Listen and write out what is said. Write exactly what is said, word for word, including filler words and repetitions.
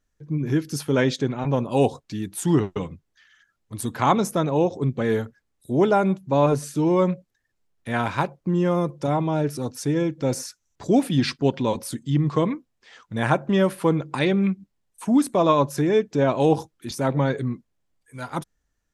hilft es vielleicht den anderen auch, die zuhören. Und so kam es dann auch. Und bei Roland war es so, er hat mir damals erzählt, dass Profisportler zu ihm kommen. Und er hat mir von einem Fußballer erzählt, der auch, ich sag mal, im, in der